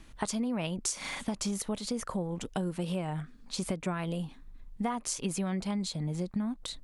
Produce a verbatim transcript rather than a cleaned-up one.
"At any rate, that is what it is called over here," she said dryly. "That is your intention, is it not?"